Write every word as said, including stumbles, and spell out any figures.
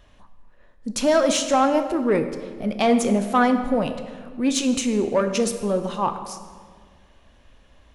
The tail is strong at the root and ends in a fine point, reaching to or just below the hocks.